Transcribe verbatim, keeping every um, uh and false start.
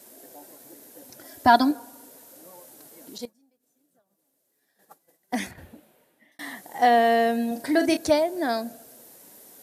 Pardon ? J'ai dit une bêtise. euh, Claude Eken.